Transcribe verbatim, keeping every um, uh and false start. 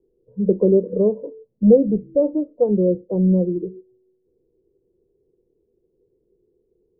de color rojo, muy vistosos cuando están maduros.